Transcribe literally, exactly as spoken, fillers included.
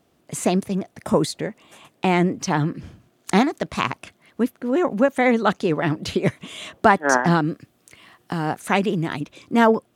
Same thing at the coaster, and um, and at the Pack. We've, we're we're very lucky around here. But sure. um, uh, Friday night. Now,